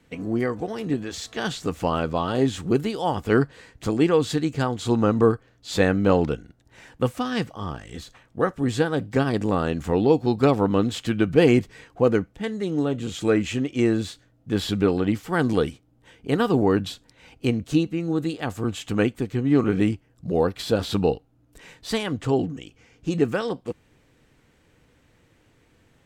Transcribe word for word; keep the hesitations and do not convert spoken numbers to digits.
We are going to discuss the Five Eyes with the author, Toledo City Council member Sam Meldon. The Five Eyes represent a guideline for local governments to debate whether pending legislation is disability-friendly. In other words, in keeping with the efforts to make the community more accessible. Sam told me he developed the